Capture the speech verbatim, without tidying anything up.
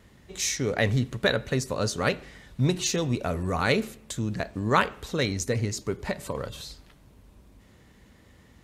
Make sure, and he prepared a place for us, right? Make sure we arrive to that right place that he's prepared for us.